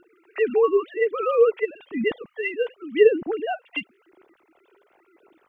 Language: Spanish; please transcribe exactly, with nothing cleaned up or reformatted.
De modo se evaluaba que las ideas obtenidas tuvieran buena actitud.